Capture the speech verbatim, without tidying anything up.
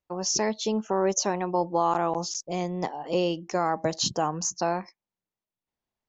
I was searching for returnable bottles in a garbage dumpster.